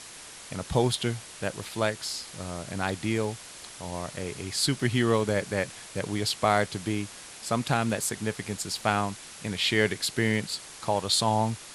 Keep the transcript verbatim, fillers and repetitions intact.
in a poster that reflects uh, an ideal or a, a superhero that, that, that we aspire to be. Sometimes that significance is found in a shared experience called a song.